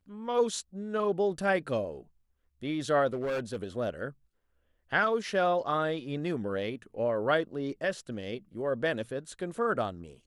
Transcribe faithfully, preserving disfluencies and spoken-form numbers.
most noble Tycho," these are the words of his letter, "how shall I enumerate or rightly estimate your benefits conferred on me?